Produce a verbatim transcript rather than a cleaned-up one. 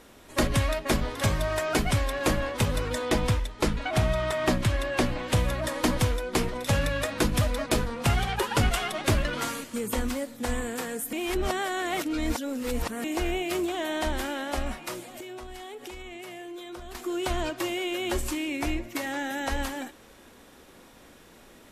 Незаметно снимает между дыхания. Ты мой ангел, не могу я без тебя.